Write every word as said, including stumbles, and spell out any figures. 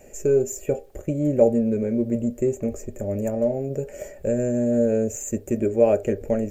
surpris lors d'une de mes mobilités, donc c'était en Irlande, euh, c'était de voir à quel point les